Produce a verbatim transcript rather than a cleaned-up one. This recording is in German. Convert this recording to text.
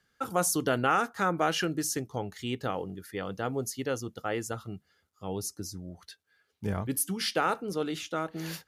Was so danach kam, war schon ein bisschen konkreter ungefähr. Und da haben uns jeder so drei Sachen rausgesucht. Ja. Willst du starten? Soll ich starten?